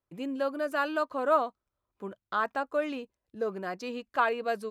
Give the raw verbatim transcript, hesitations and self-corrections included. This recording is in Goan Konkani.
बेगीन लग्न जाल्लो खरो, पूण आतां कळ्ळी लग्नाची ही काळी बाजू.